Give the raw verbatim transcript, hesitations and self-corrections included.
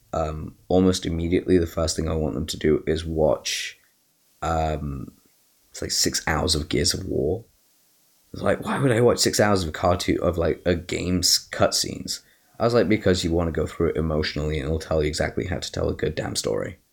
um, almost immediately, the first thing I want them to do is watch, um, it's like six hours of Gears of War. It's like, why would I watch six hours of a cartoon, of like a game's cutscenes? I was like, because you want to go through it emotionally and it'll tell you exactly how to tell a good damn story.